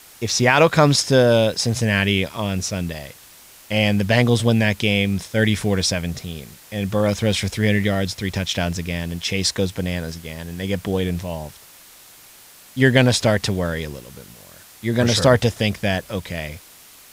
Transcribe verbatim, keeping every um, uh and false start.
if Seattle comes to Cincinnati on Sunday and the Bengals win that game thirty-four to seventeen, and Burrow throws for three hundred yards, three touchdowns again, and Chase goes bananas again, and they get Boyd involved, you're going to start to worry a little bit more. You're going to sure. start to think that, okay,